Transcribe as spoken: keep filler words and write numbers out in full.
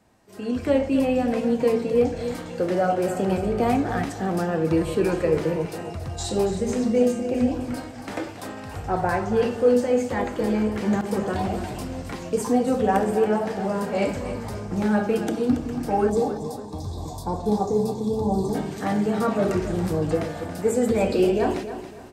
Feel करती है या नहीं करती है। तो विदाउट वेस्टिंग एनी टाइम आज का हमारा वीडियो शुरू करते हैं। सो दिस इज बेसिकली अब आज ये फुल साइज स्टार्ट के लिए इनफ होता है। इसमें जो ग्लास दिया हुआ है यहाँ पे तीन होल्स हैं, आप यहाँ पे भी तीन होल्स हैं एंड यहाँ पर भी तीन होल्स हैं। This is net area.